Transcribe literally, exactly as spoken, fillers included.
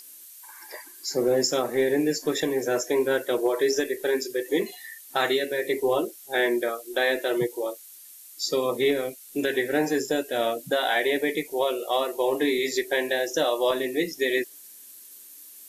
So guys, uh, here in this question is asking that uh, what is the difference between adiabatic wall and uh, diathermic wall. So here the difference is that uh, the adiabatic wall or boundary is defined as the wall in which there is